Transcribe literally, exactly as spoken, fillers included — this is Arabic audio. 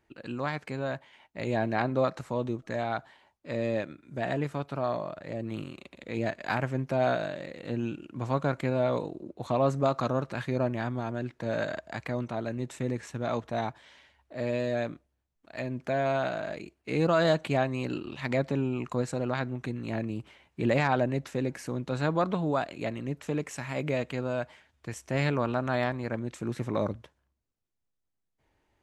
الواحد كده يعني عنده وقت فاضي وبتاع. آه، بقالي فترة يعني يع- عارف انت، ال- بفكر كده وخلاص بقى قررت اخيرا يا عم، عملت اكونت على نتفليكس بقى وبتاع. آه، انت ايه رأيك يعني الحاجات الكويسة اللي الواحد ممكن يعني يلاقيها على نتفليكس؟ وانت شايف برضه هو يعني نتفليكس حاجة كده تستاهل، ولا انا يعني رميت فلوسي في الارض؟